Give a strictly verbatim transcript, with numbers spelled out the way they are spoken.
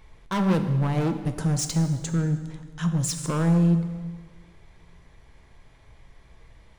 I wouldn't wait because, tell the truth, I was afraid.